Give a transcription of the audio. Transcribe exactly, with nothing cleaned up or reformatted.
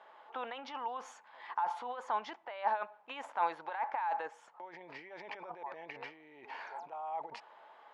nem de luz. As ruas são de terra e estão esburacadas. Hoje em dia a gente ainda depende de, da água de